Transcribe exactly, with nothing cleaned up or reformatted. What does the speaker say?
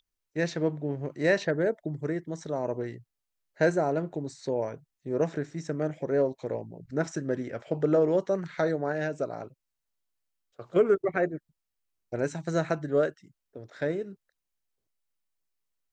يا شباب جمهور... يا شباب جمهورية مصر العربية، هذا علمكم الصاعد يرفرف فيه سماع الحرية والكرامة، بنفس المليئة بحب الله والوطن حيوا معايا هذا العلم. فكل الواحد، أنا لسه حافظها لحد دلوقتي، أنت متخيل؟